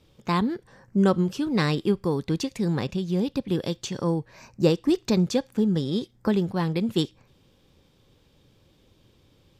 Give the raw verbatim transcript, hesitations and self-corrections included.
tám. Nộp khiếu nại yêu cầu Tổ chức Thương mại Thế giới W H O giải quyết tranh chấp với Mỹ có liên quan đến việc